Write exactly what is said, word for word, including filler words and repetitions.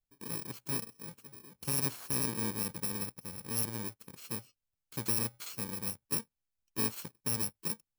işte tarif uyguladı bana. Vergi şey, ticaret şeyleri yaptı. Değişiklikler yaptı.